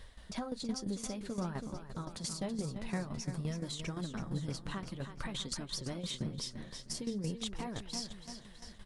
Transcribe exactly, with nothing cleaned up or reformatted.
Intelligence of the safe arrival, after so many perils of the young astronomer with his packet of precious observations, soon reached Paris.